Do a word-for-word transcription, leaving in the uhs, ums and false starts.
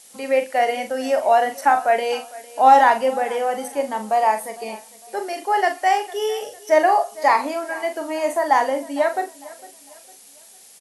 Motivate करें तो ये और अच्छा पढ़े और आगे बढ़े और इसके नंबर आ सकें। तो मेरे को लगता है कि चलो चाहे उन्होंने तुम्हें ऐसा लालच दिया, पर